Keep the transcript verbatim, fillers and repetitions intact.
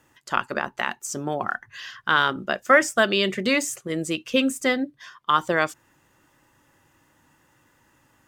talk about that some more. Um, but first, let me introduce Lindsay Kingston, author of